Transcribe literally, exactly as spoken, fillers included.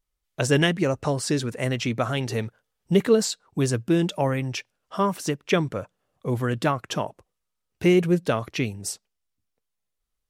As the nebula pulses with energy behind him, Nicholas wears a burnt orange, half-zip jumper over a dark top, paired with dark jeans.